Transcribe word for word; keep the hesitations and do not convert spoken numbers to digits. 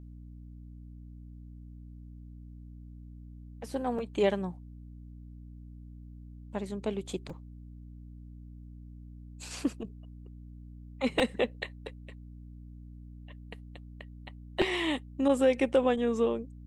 Es uno muy tierno, parece un peluchito. No sé de qué tamaño son.